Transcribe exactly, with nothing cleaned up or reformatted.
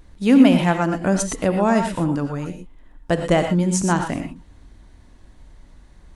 You may have unearthed a wife on the way, but that means nothing.